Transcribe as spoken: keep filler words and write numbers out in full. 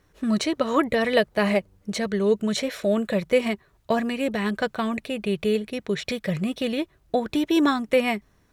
मुझे बहुत डर लगता है जब लोग मुझे फोन करते हैं और मेरे बैंक अकाउंट की डिटेल की पुष्टि करने के लिए ओ टी पी मांगते हैं।